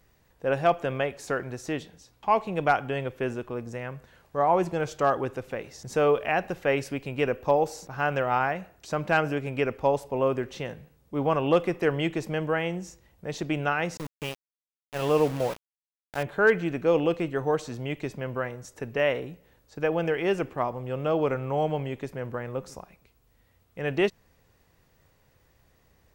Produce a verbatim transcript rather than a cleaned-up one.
that'll help them make certain decisions. Talking about doing a physical exam, we're always going to start with the face. And so at the face, we can get a pulse behind their eye. Sometimes we can get a pulse below their chin. We want to look at their mucous membranes, and they should be nice and pink and a little moist. I encourage you to go look at your horse's mucous membranes today so that when there is a problem, you'll know what a normal mucous membrane looks like. In addition,